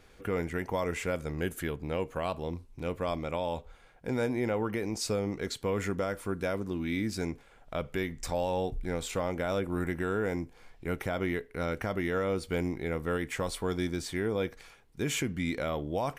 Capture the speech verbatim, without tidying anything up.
and Drinkwater should have the midfield, no problem, no problem at all. And then, you know, we're getting some exposure back for David Luiz and a big, tall, you know, strong guy like Rudiger. And, you know, Caballero, uh, Caballero has been, you know, very trustworthy this year. Like, this should be a walk